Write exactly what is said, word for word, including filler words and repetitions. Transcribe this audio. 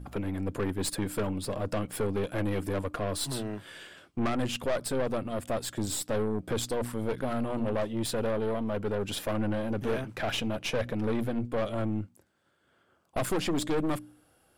happening in the previous two films that I don't feel that any of the other casts mm. managed quite to. I don't know if that's because they were all pissed off with it going on, or like you said earlier on, maybe they were just phoning it in a bit yeah. and cashing that check and leaving. But um, I thought she was good, and I